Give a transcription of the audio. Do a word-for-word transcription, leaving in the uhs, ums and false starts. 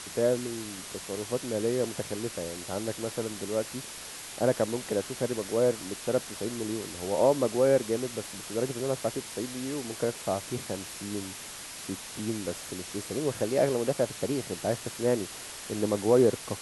بتعمل تصرفات ماليه متخلفه. يعني انت عندك مثلا دلوقتي انا كان ممكن اشوف هاري ماجواير متشرى ب تسعين مليون. هو اه ماجواير جامد بس مش لدرجه ان انا ادفع فيه تسعين مليون، ممكن ادفع فيه خمسين ستين بس مش تسعين واخليه اغلى مدافع في التاريخ. انت عايز تقنعني ان ماجواير